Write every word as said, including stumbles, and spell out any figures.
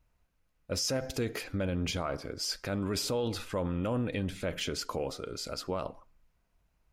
Aseptic meningitis can result from non-infectious causes as well.